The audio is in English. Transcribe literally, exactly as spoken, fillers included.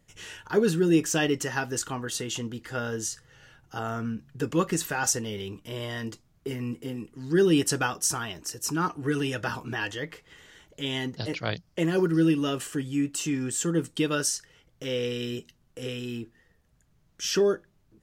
I was really excited to have this conversation because um, the book is fascinating, and in in really it's about science. It's not really about magic. And that's and, right. And I would really love for you to sort of give us a a short